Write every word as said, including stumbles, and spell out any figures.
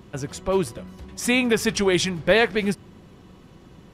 has exposed them. Seeing the situation, Bayek being